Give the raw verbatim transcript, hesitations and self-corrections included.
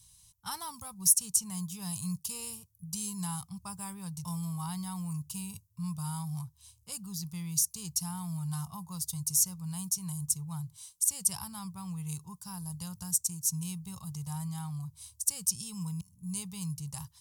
Anambra bụ steeti Nigeria nke dị na mpaghara ọdịda anyanwụ nke mba ahụ. E guzobere steeti ahụ na Ọgọst twenty-seventh, nineteen ninety-one. Steeti Anambra nwere oke ala Delta steeti n'ebe ọdịda anyanwụ, steeti Imo n'ebe ndịda,